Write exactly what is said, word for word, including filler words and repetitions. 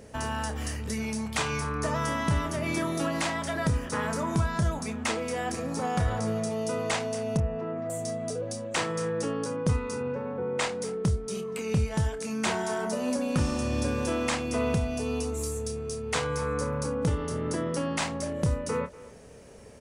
rin kita. Ngayong wala ka na, araw-araw ika'y aking mamimiss. Ika'y aking mamimiss.